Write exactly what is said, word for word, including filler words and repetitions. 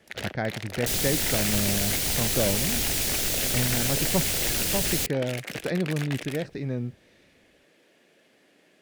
Ik ga kijken of ik backstage kan, uh, kan komen. En, uh, maar toen kwam, kwam ik uh, op de een of andere manier terecht in een